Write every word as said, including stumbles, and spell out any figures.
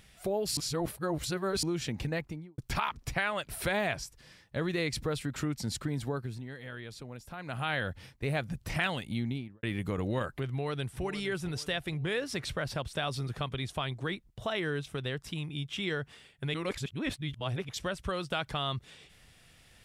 Full service solution connecting you with top talent fast. Everyday Express recruits and screens workers in your area, so when it's time to hire, they have the talent you need ready to go to work. With more than forty more years than in the staffing biz, Express helps thousands of companies find great players for their team each year, and they go to express pros dot com.